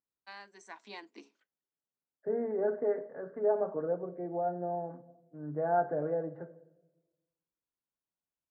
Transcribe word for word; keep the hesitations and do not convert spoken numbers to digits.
Más desafiante. Sí, es que es que ya me acordé porque igual no, mm, ya te había dicho